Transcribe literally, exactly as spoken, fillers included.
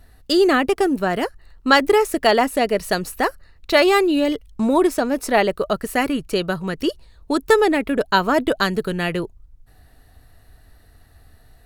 ఈ నాటకం ద్వారా మద్రాసు కళాసాగర్ సంస్థ ట్రైయాన్యుయల్ మూడు సంవత్సరాలకు ఒకసారి ఇచ్చే బహుమతి ఉత్తమ నటుడు అవార్డు అందుకున్నాడు.